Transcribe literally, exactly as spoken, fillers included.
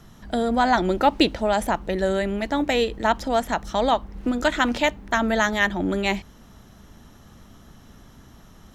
เออวันหลังมึงก็ปิดโทรศัพท์ไปเลยมึงไม่ต้องไปรับโทรศัพท์เขาหรอกมึงก็ทำแค่ตามเวลางานของมึงไง